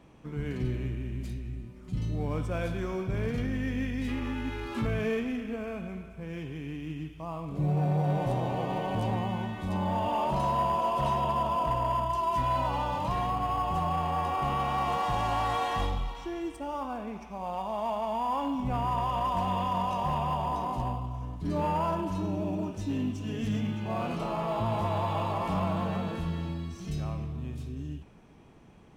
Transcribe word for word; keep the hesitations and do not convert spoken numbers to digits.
泪，我在流泪，没人陪伴我。谁在徜徉？远处轻轻传来。